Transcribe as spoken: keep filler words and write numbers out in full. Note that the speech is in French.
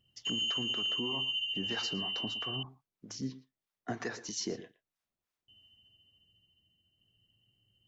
question tourne autour du versement transport dit interstitiel.